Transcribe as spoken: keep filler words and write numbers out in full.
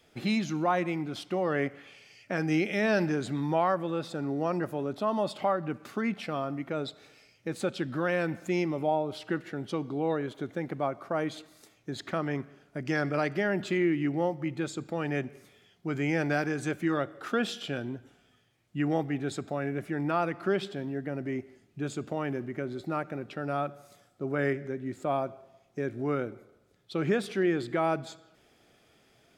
He's writing the story, and the end is marvelous and wonderful. It's almost hard to preach on because it's such a grand theme of all of Scripture and so glorious to think about Christ is coming again. But I guarantee you, you won't be disappointed with the end. That is, if you're a Christian, you won't be disappointed. If you're not a Christian, you're going to be disappointed because it's not going to turn out the way that you thought it would. So history is God's